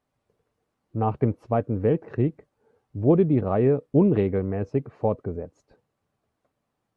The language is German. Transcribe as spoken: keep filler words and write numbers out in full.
Nach dem Zweiten Weltkrieg wurde die Reihe unregelmäßig fortgesetzt.